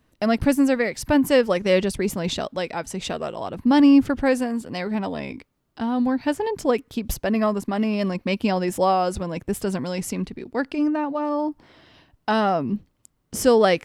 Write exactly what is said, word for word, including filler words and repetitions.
And like prisons are very expensive. Like they had just recently shelled, like obviously shelled out a lot of money for prisons, and they were kind of like, um, we're hesitant to like keep spending all this money and like making all these laws when like this doesn't really seem to be working that well. Um, so like